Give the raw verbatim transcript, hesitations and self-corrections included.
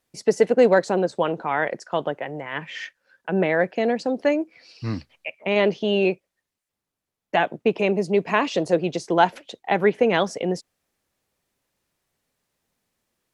He specifically works on this one car. It's called like a Nash American or something. Hmm. And he, that became his new passion. So he just left everything else in the